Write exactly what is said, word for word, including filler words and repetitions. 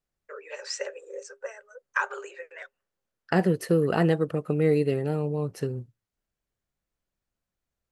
You have seven years of bad luck. I believe in that. I do too. I never broke a mirror either, and I don't want to.